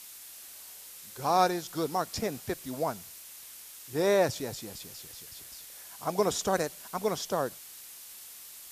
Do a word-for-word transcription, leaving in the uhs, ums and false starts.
God is good. Mark ten fifty-one. Yes, yes, yes, yes, yes, yes, yes. I'm going to start at, I'm going to start